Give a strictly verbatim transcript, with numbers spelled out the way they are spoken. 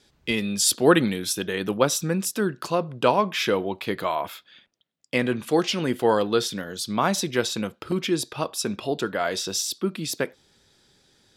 In sporting news today, the Westminster Club Dog Show will kick off. And unfortunately for our listeners, my suggestion of Pooches, Pups, and Poltergeist, a spooky spec-